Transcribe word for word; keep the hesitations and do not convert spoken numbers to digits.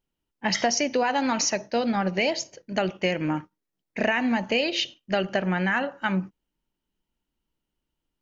Està situada en el sector nord-est del terme, ran mateix del termenal amb